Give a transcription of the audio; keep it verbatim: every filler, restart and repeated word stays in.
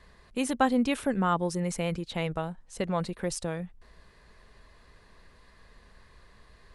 "These are but indifferent marbles in this antechamber," said Monte Cristo.